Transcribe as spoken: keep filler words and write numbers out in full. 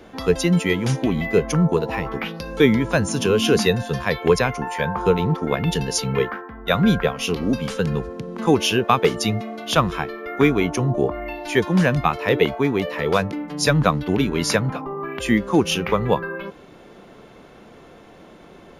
和坚决拥护一个中国的态度。对于范思哲涉嫌损害国家主权和领土完整的行为，杨幂表示无比愤怒，寇驰把北京、上海归为中国，却公然把台北归为台湾，香港独立为香港，去寇驰观望。